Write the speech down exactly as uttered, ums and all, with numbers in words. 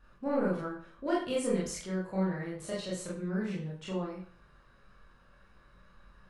Moreover, what is an obscure corner in such a submersion of joy?